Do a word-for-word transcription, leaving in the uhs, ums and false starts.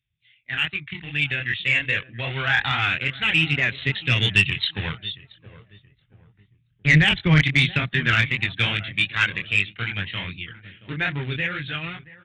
And I think people need to understand that what we're at, uh, it's not easy to have six double-digit scores. And that's going to be something that I think is going to be kind of the case pretty much all year. Remember, with Arizona,